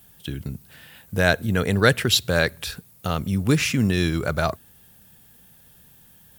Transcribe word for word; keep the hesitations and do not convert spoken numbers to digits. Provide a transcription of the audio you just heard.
student that, you know, in retrospect, um, you wish you knew about